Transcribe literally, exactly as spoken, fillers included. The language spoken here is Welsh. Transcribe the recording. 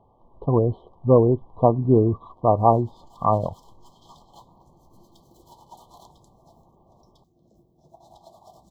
tywyll, fywyd, cefngiwch, barhaus, hael.